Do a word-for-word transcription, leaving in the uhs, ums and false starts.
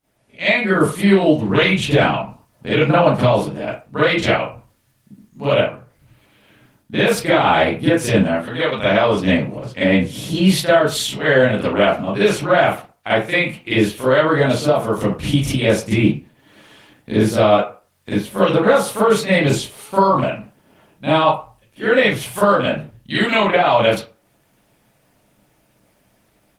Anger-fueled rage down. They don't, no one calls it that. Rage out. Whatever. This guy gets in there, I forget what the hell his name was, and he starts swearing at the ref. Now, this ref, I think, is forever going to suffer from P T S D. Is uh, is for the ref's first name is Furman. Now, if your name's Furman, you no doubt have